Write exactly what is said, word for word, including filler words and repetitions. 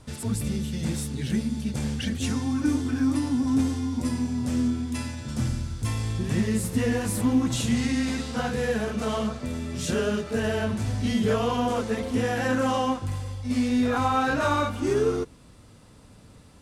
Сквозь тихие снежинки шепчу люблю. Везде звучит, наверно, je t'aime и yo te quiero и I love you.